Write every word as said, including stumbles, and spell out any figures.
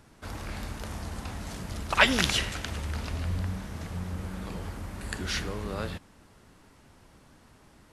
Ai! Gudskjelov der.